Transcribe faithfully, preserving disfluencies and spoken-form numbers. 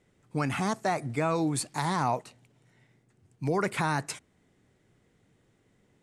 When Hathach goes out, Mordecai